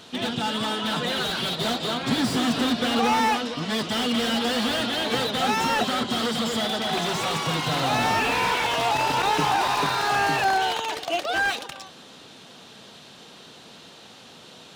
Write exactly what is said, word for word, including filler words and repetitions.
पहलवान फिर शास्त्री पहलवान मैदान में आ गए हैं। एक बार जोरदार तालियों से स्वागत कीजिए शास्त्री पहलवान।